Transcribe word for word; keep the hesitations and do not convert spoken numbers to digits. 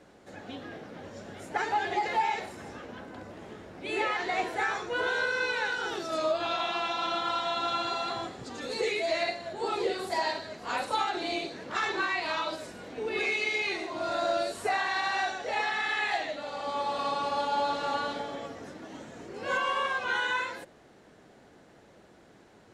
Stand on the gates. Be an example to all. To see whom you serve, as for me and my house, we will serve the Lord. No man.